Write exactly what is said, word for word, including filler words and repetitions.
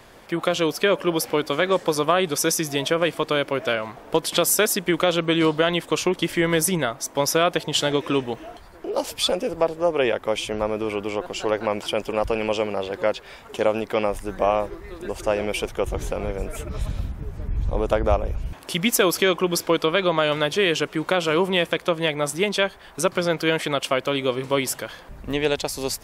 Piłkarze łódzkiego klubu sportowego pozowali do sesji zdjęciowej fotoreporterom. Podczas sesji piłkarze byli ubrani w koszulki firmy Zina, sponsora technicznego klubu. No, sprzęt jest bardzo dobrej jakości, mamy dużo, dużo koszulek, mamy sprzętu, na to nie możemy narzekać. Kierownik o nas dba, dostajemy wszystko, co chcemy, więc oby tak dalej. Kibice łódzkiego klubu sportowego mają nadzieję, że piłkarze równie efektownie jak na zdjęciach zaprezentują się na czwartoligowych boiskach. Niewiele czasu zostało.